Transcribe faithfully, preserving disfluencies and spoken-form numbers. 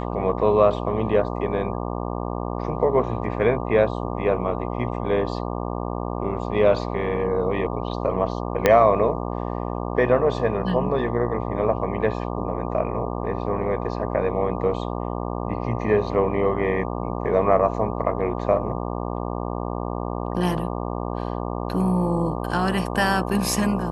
como todas las familias, tienen pues, un poco sus diferencias, sus días más difíciles, sus días que, oye, pues estás más peleado, ¿no? Pero no sé, en el fondo yo creo que al final la familia es fundamental, ¿no? Es lo único que te saca de momentos difíciles, es lo único que te da una razón para que luchar, ¿no? Claro. Tú ahora estaba pensando